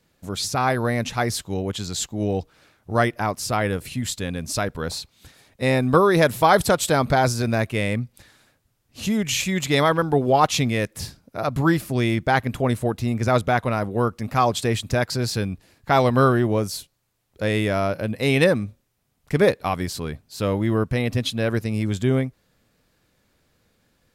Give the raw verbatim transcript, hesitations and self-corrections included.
Versailles Ranch High School, which is a school right outside of Houston in Cypress. And Murray had five touchdown passes in that game. Huge, huge game. I remember watching it uh, briefly back in twenty fourteen because I was back when I worked in College Station, Texas, and Kyler Murray was a uh, an A and M commit, obviously. So we were paying attention to everything he was doing.